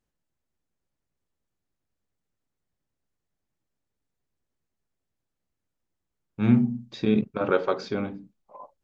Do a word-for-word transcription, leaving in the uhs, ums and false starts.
Mm, sí, las refacciones.